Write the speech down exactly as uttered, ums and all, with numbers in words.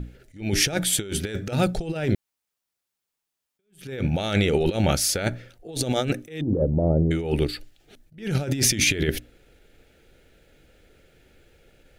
Yumuşak sözle daha kolay mı? Sözle mani olamazsa o zaman elle mani olur. Bir hadis-i şerif.